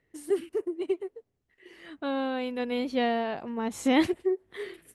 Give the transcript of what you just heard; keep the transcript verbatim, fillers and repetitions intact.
Eh, Indonesia emasnya.